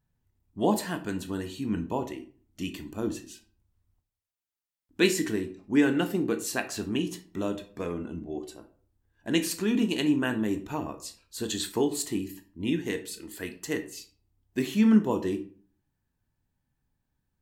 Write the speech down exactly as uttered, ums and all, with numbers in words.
What happens when a human body decomposes? Basically, we are nothing but sacks of meat, blood, bone and water. And excluding any man-made parts, such as false teeth, new hips and fake tits, the human body